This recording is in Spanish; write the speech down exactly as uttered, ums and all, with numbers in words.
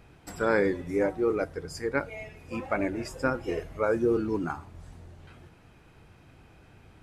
Periodista del diario La Tercera y panelista de Radio Luna.